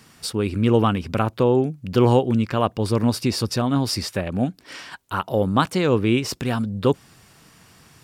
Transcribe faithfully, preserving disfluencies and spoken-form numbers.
svojich milovaných bratov, dlho unikala pozornosti sociálneho systému a o Matejovi spriam do